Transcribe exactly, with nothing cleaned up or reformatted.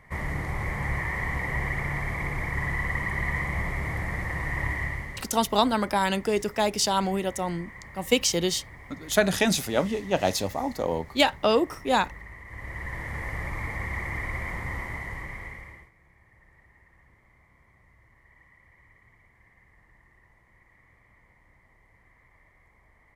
Transparant naar elkaar en dan kun je toch kijken samen hoe je dat dan kan fixen. Dus... Zijn er grenzen voor jou? Want je, je rijdt zelf auto ook. Ja, ook. Ja.